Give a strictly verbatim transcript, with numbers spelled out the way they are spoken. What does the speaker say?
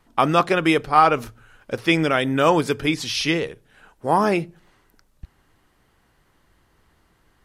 I'm not going to be a part of a thing that I know is a piece of shit. Why?